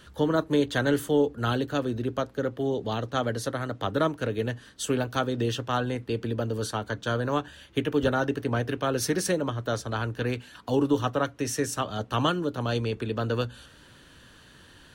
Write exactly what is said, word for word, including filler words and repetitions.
කොමුණත් මේ Channel four නාලිකාව ඉදිරිපත් කරපු වාර්තා වැඩසටහන පදනම් කරගෙන ශ්‍රී ලංකාවේ දේශපාලනයේ තේ පිළිබඳව සාකච්ඡා වෙනවා. හිටපු ජනාධිපති මෛත්‍රීපාල සිරිසේන මහතා සඳහන් කරේ අවුරුදු හතරක් තිස්සේ තමන්ව තමයි මේ පිළිබඳව